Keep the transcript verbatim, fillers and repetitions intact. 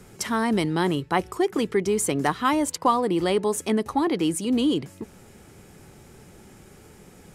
time and money by quickly producing the highest quality labels in the quantities you need.